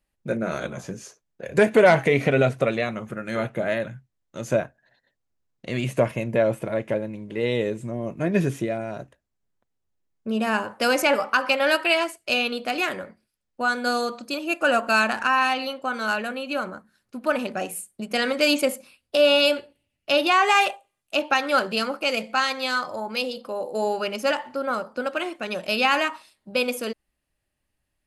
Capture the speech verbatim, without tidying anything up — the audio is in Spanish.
De nada, gracias. Te esperabas que dijera el australiano, pero no iba a caer. O sea, he visto a gente de Australia que habla en inglés, no, no hay necesidad. Mira, te voy a decir algo, a que no lo creas en italiano. Cuando tú tienes que colocar a alguien cuando habla un idioma, tú pones el país. Literalmente dices, eh, ella habla español, digamos que de España o México o Venezuela. Tú no, tú no pones español. Ella habla venezolano.